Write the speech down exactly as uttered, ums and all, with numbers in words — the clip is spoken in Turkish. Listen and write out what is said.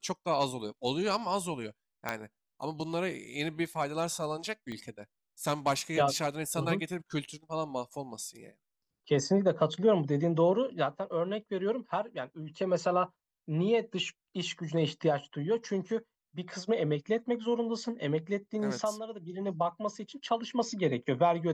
çok daha az oluyor. Oluyor ama az oluyor. Yani ama bunlara yeni bir faydalar sağlanacak bir ülkede. Sen başka Ya, dışarıdan hı insanlar hı. getirip kültürün falan mahvolmasın yani. Kesinlikle katılıyorum. Bu dediğin doğru. Zaten örnek veriyorum. Her yani ülke mesela niye dış iş gücüne ihtiyaç duyuyor? Çünkü bir kısmı emekli etmek zorundasın. Emekli ettiğin Evet. insanlara da birine bakması için çalışması gerekiyor. Vergi